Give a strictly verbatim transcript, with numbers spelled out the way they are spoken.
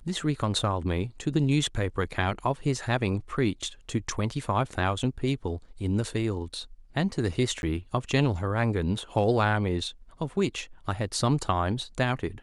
This reconciled me to the newspaper account of his having preached to twenty-five thousand people in the fields, and to the history of General Harangun's whole armies, of which I had sometimes doubted.